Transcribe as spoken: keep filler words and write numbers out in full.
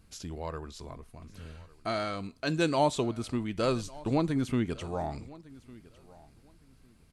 Sea Water was a lot of fun. Yeah. Um, and then also what this movie does, the one thing this movie gets wrong